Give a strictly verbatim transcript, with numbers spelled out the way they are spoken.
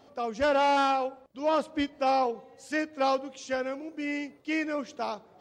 Hospital Geral, do Hospital Central do Quixeramobim, que não está